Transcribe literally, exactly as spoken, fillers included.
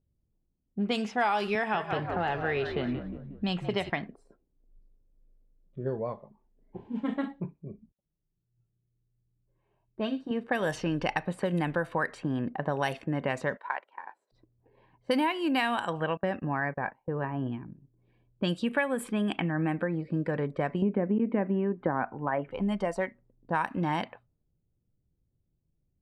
And thanks for all your help and collaboration. Makes a difference. You're welcome. Thank you for listening to episode number fourteen of the Life in the Desert podcast. So now you know a little bit more about who I am. Thank you for listening, and remember you can go to w w w dot life in the desert dot net